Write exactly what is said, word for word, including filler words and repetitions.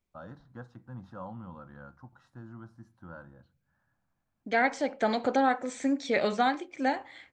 Hayır, gerçekten işe almıyorlar ya. Çok iş tecrübesi istiyor her yer. Gerçekten o kadar haklısın ki özellikle